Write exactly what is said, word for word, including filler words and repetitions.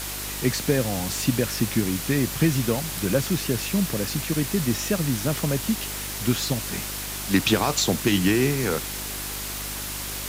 Expert en cybersécurité et président de l'Association pour la sécurité des services informatiques de santé. Les pirates sont payés